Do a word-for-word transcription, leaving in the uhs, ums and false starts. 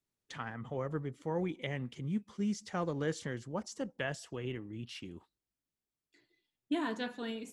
time. However, before we end, can you please tell the listeners what's the best way to reach you? Yeah, definitely.